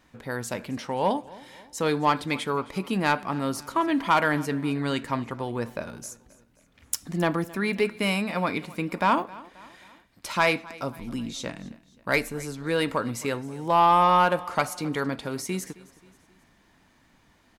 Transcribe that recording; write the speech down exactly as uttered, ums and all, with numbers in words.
parasite control. So we want to make sure we're picking up on those common patterns and being really comfortable with those. The number three big thing I want you to think about, type of lesion, right? So this is really important. We see a lot of crusting dermatoses.